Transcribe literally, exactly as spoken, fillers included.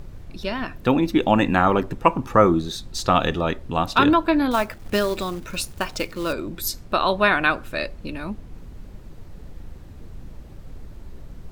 Yeah. Don't we need to be on it now? Like, the proper pros started, like, last year. I'm not going to, like, build on prosthetic lobes, but I'll wear an outfit, you know?